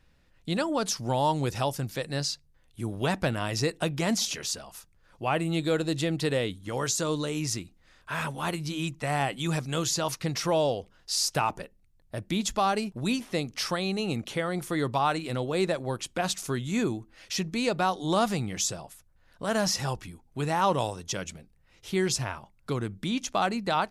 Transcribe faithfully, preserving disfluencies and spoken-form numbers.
You know what's wrong with health and fitness? You weaponize it against yourself. Why didn't you go to the gym today? You're so lazy. Ah, why did you eat that? You have no self-control. Stop it. At Beachbody, we think training and caring for your body in a way that works best for you should be about loving yourself. Let us help you without all the judgment. Here's how. Go to beachbody dot